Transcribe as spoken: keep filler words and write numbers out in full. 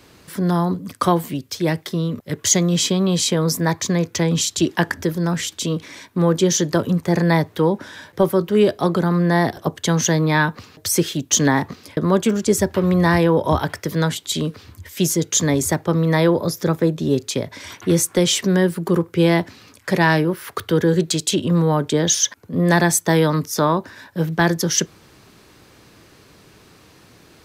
No, COVID, jak i przeniesienie się znacznej części aktywności młodzieży do internetu powoduje ogromne obciążenia psychiczne. Młodzi ludzie zapominają o aktywności fizycznej, zapominają o zdrowej diecie. Jesteśmy w grupie krajów, w których dzieci i młodzież narastająco w bardzo szybkim